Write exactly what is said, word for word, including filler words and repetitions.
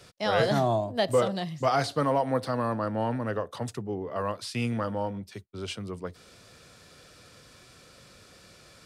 Oh, right? oh that's but, so nice. But I spent a lot more time around my mom, and I got comfortable around seeing my mom take positions of like